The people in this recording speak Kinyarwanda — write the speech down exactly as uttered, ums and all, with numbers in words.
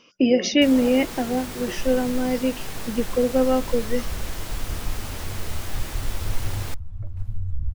yashimiye aba bashoramari igikorwa bakoze